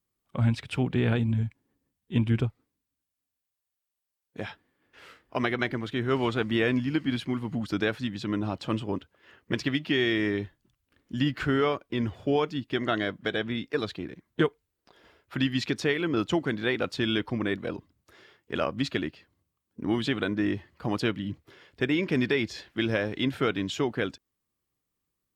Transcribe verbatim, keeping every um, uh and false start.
og han skal tro, det er en, øh, en lytter. Ja, og man kan, man kan måske høre vores, at vi er en lille bitte smule forpustet, det er fordi, vi simpelthen har tons rundt. Men skal vi ikke øh, lige køre en hurtig gennemgang af, hvad der vi ellers skal i dag? Jo. Fordi vi skal tale med to kandidater til kommunalvalget. Eller vi skal ikke. Nu må vi se, hvordan det kommer til at blive. Den ene kandidat vil have indført en såkaldt